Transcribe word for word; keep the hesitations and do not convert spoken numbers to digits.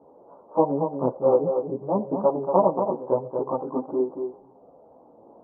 Forming a theory is meant becoming part of the system to contribute to it.